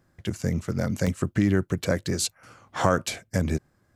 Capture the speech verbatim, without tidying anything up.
thing for them. Thank for Peter. Protect his heart and his